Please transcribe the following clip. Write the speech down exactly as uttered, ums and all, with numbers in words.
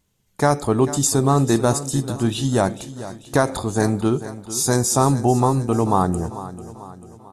quatre lotissement des Bastides de Gillac, quatre, vingt-deux, cinq cents Beaumont-de-Lomagne